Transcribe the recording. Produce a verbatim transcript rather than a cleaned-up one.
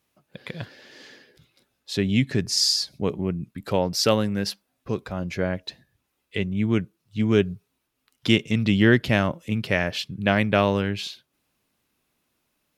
Okay. So you could, what would be called selling this put contract, and you would, you would get into your account in cash nine dollars